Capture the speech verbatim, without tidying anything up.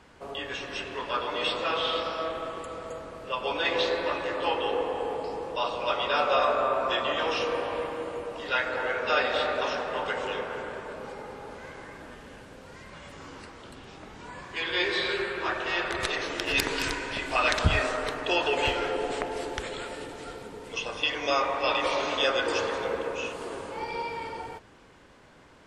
Y de sus protagonistas, la ponéis ante todo bajo la mirada de Dios y la encomendáis a su protección. Él es aquel en quien y para quien todo vive, nos afirma la liturgia de los difuntos.